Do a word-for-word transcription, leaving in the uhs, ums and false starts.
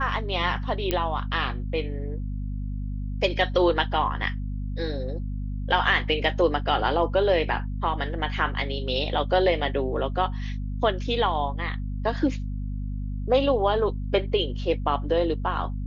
ถ้าอันเนี้ยพอดีเราอ่ะอ่านเป็นเป็นการ์ตูนมาก่อนอ่ะอืมเราอ่านเป็นการ์ตูนมาก่อนแล้วเราก็เลยแบบพอมันมาทำอนิเมะเราก็เลยมาดูแล้วก็คนที่ร้องอ่ะก็คือไม่รู้ว่ารู้เป็นติ่งเคป๊อปด้วยหรือเปล่า